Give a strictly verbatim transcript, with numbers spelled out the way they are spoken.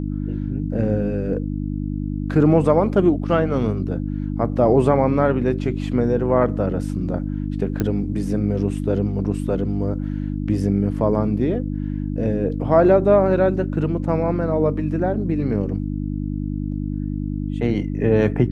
Hı hı. Ee, Kırım o zaman tabii Ukrayna'nındı. Hatta o zamanlar bile çekişmeleri vardı arasında. İşte Kırım bizim mi, Rusların mı, Rusların mı, bizim mi falan diye. Ee, hala da herhalde Kırım'ı tamamen alabildiler mi bilmiyorum. Şey, e, peki